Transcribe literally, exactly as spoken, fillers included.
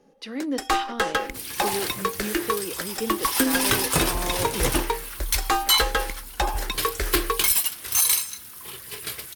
during this time, so you're, you're Philly, are you getting to travel all? Yeah.